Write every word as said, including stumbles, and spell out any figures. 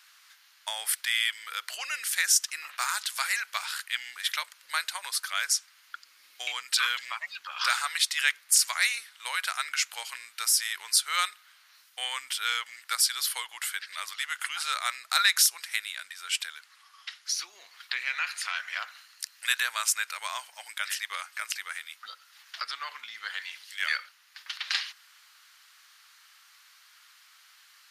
auf dem Brunnenfest in Bad Weilbach im, ich glaube, Main-Taunus-Kreis. Und ähm, da haben mich direkt zwei Leute angesprochen, dass sie uns hören und ähm, dass sie das voll gut finden. Also liebe Grüße an Alex und Henny an dieser Stelle. So, der Herr Nachtsheim, ja? Ne, der war es nicht, aber auch, auch ein ganz lieber, ganz lieber Henny. Also noch ein lieber Henny. Ja. ja.